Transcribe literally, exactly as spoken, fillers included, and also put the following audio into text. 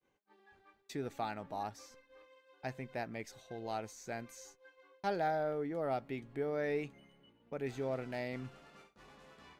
to the final boss. I think that makes a whole lot of sense. Hello, you're a big boy. What is your name?